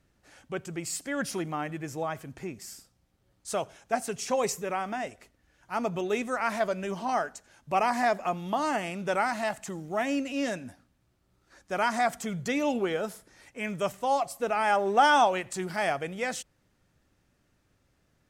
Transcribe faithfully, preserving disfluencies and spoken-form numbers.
But to be spiritually minded is life and peace. So that's a choice that I make. I'm a believer, I have a new heart, but I have a mind that I have to rein in, that I have to deal with in the thoughts that I allow it to have. And yes,